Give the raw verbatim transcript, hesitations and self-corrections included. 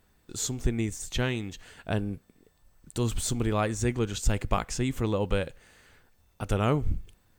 something needs to change. And does somebody like Ziggler just take a back seat for a little bit? I don't know.